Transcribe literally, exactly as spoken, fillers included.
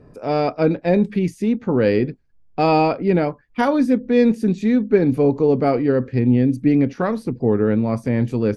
uh, an N P C parade. Uh, you know, how has it been since you've been vocal about your opinions, being a Trump supporter in Los Angeles?